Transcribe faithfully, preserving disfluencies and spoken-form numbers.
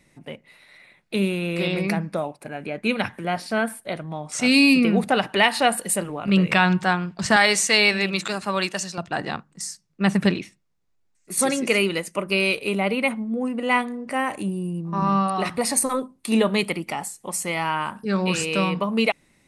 Eh, me Ok. encantó Australia. Tiene unas playas hermosas. Si te Sí, gustan las playas, es el lugar, me te digo. encantan. O sea, ese de mis cosas favoritas es la playa. Es- me hace feliz. Sí, sí, Son sí, sí. increíbles porque la arena es muy blanca y mm, las Ah, playas son kilométricas. O sea, qué eh, gusto. vos mirás.